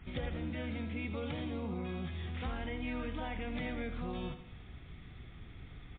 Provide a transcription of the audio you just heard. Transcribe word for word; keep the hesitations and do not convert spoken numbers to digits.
Seven billion people in the world, finding you is like a miracle.